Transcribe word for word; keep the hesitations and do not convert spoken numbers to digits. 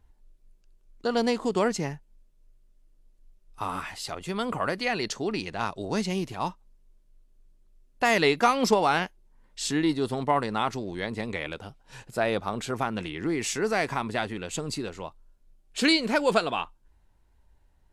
乐乐内裤多少钱？啊，小区门口的店里处理的，五块钱一条。戴磊刚说完，石丽就从包里拿出五元钱给了他。在一旁吃饭的李瑞实在看不下去了，生气地说：“石丽，你太过分了吧！